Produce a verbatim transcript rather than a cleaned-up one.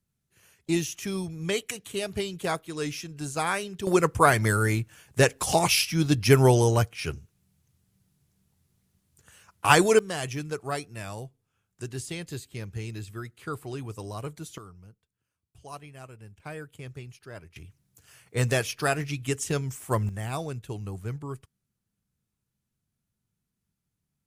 is to make a campaign calculation designed to win a primary that costs you the general election. I would imagine that right now, the DeSantis campaign is very carefully, with a lot of discernment, plotting out an entire campaign strategy. And that strategy gets him from now until November of